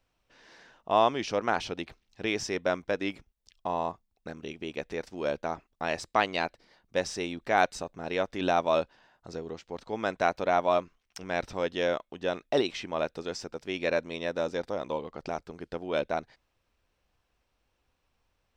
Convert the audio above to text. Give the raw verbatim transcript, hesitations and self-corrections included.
A műsor második részében pedig a nemrég véget ért Vuelta a Españát beszéljük át Szatmári Attilával, az Eurosport kommentátorával, mert hogy ugyan elég sima lett az összetett végeredménye, de azért olyan dolgokat láttunk itt a Vueltán,